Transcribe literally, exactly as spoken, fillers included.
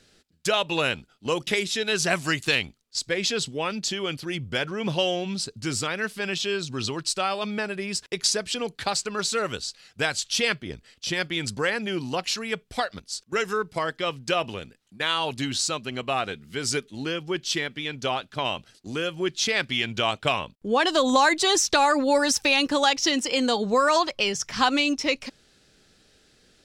Dublin. Location is everything. Spacious one, two, and three bedroom homes, designer finishes, resort-style amenities, exceptional customer service. That's Champion. Champion's brand new luxury apartments. River Park of Dublin. Now do something about it. Visit live with champion dot com. live with champion dot com. One of the largest Star Wars fan collections in the world is coming to